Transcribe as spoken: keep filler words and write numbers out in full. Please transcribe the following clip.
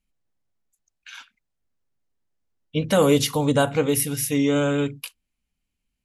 Então, eu ia te convidar para ver se você ia